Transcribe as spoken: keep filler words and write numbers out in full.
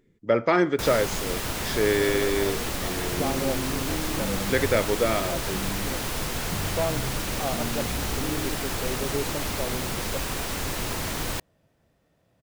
ב-אלפיים תשע עשרה, כשמפלגת העבודה...